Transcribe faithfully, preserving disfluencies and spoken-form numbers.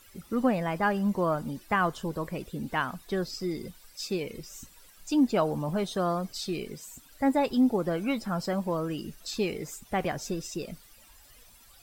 如果你来到英国，你到处都可以听到，就是 cheers。 敬酒我们会说 cheers， 但在英国的日常生活里 cheers 代表谢谢。